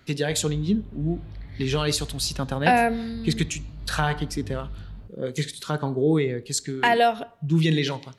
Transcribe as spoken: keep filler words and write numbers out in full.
T'es direct sur LinkedIn ou les gens allaient sur ton site internet? euh... Qu'est-ce que tu traques, et cetera. Euh, qu'est-ce que tu traques en gros et qu'est-ce que, Alors, d'où viennent les gens quoi?